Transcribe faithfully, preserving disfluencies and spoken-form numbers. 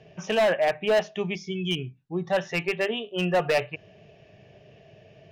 Chancellor appears to be singing with her secretary in the background.